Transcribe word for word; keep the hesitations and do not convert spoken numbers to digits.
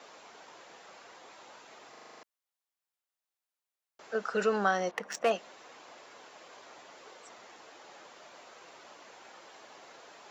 그 그룹만의 특색.